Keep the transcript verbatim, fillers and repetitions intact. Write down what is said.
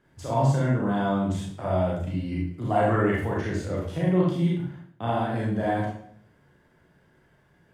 It's all centered around uh, the library fortress of Candlekeep, uh, and that